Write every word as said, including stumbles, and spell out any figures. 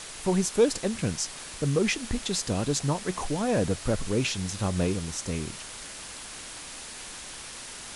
For his first entrance, the motion picture star does not require the preparations that are made on the stage.